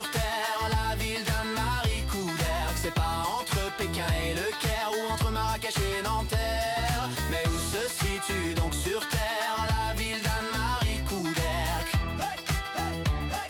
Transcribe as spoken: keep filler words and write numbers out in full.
La ville de Marie Couder, c'est pas entre Pékin et Le Caire ou entre Marrakech et Nanterre, mais où se situe donc sur terre la ville d'Anne-Marie Couder? Hey, hey, hey.